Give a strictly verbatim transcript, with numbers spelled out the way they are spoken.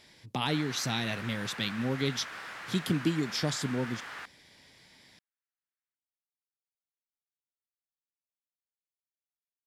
by your side at Ameris Bank Mortgage. He can be your trusted mortgage.